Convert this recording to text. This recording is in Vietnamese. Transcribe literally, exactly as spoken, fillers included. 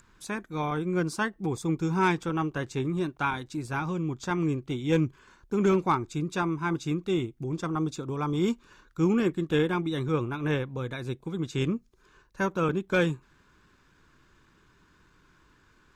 Xét gói ngân sách bổ sung thứ hai cho năm tài chính hiện tại trị giá hơn một trăm nghìn tỷ yên, tương đương khoảng chín trăm hai mươi chín tỷ bốn trăm năm mươi triệu đô la Mỹ, cứu nền kinh tế đang bị ảnh hưởng nặng nề bởi đại dịch covid mười chín. Theo tờ Nikkei,